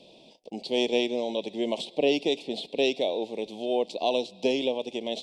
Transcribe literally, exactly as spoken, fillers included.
Om twee redenen, omdat ik weer mag spreken. Ik vind spreken over het woord, alles delen wat ik in mijn